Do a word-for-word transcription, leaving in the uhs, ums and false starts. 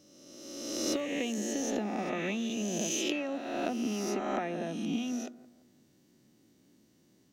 String system arranging the scale of music by the